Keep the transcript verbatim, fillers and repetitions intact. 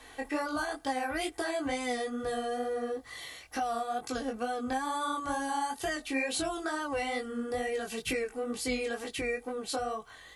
Katre baname, fetcher sona wen, la fetcher comme si, la fetcher comme ça.